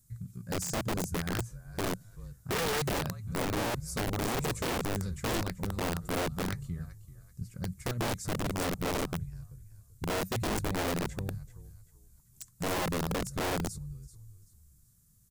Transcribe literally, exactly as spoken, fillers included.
as simple as that. But I like that. So what I usually try to do is I try to like overlap the back here. Just try, try to make some overlapping happen. Yeah, I think it's more natural. Uh, but let's go with this one.